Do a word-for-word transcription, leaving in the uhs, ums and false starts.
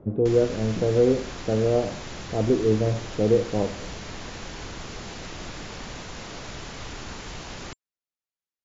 enthusiasts and several several public events scheduled for